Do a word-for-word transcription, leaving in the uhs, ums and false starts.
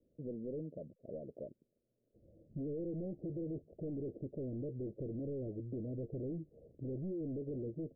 ዝርዝሩን ከአዲስ አልቋል። የኦሮሞ ፌዴራሊስት ኮንግረስ ሊቀመንበር ዶክተር መረራ ጉዲና በተለይ ለቪኦኤ እንደገለጹት